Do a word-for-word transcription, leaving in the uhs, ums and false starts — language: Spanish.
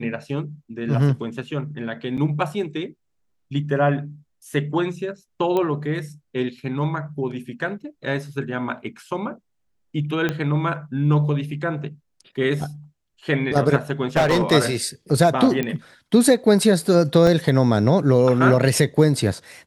generación de la uh-huh. secuenciación, en la que en un paciente, literal, secuencias todo lo que es el genoma codificante, a eso se le llama exoma, y todo el genoma no codificante, que es gener- ver, o sea, secuenciar paréntesis, todo. Ver, o sea, va, tú, tú secuencias todo, todo el genoma, ¿no? Lo, lo resecuencias.